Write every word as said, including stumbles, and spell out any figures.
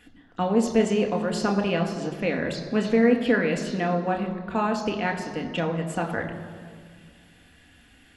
always busy over somebody else's affairs, was very curious to know what had caused the accident Joe had suffered.